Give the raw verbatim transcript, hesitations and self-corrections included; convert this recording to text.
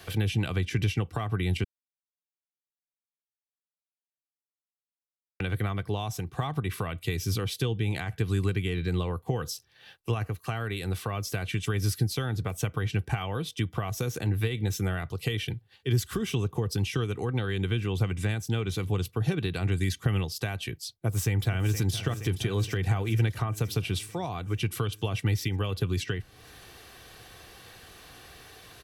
definition of a traditional property interest of economic loss and property fraud cases are still being actively litigated in lower courts. The lack of clarity in the fraud statutes raises concerns about separation of powers, due process, and vagueness in their application. It is crucial that courts ensure that ordinary individuals have advance notice of what is prohibited under these criminal statutes. At the same time, it is instructive to illustrate how even a concept such as fraud, which at first blush may seem relatively straightforward,